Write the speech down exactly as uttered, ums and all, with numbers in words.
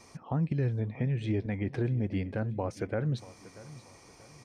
hangilerinin henüz yerine getirilmediğinden bahseder misin?